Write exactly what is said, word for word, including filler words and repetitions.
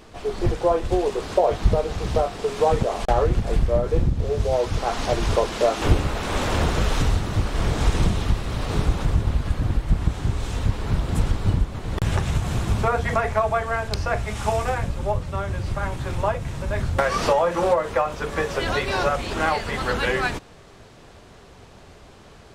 You'll see the grey board, the spike, that is the Southampton radar. Harry, a Merlin, or Wildcat helicopter. So as we make our way around the second corner to what's known as Fountain Lake, the next side, all our guns and bits and pieces have now been removed.